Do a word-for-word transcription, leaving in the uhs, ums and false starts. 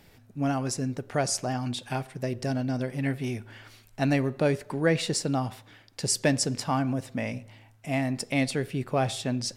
when I was in the press lounge after they'd done another interview, and they were both gracious enough to spend some time with me and answer a few questions.